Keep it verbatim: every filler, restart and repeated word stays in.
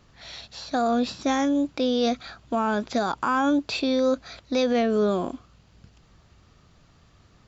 So Sandy went on to the living room.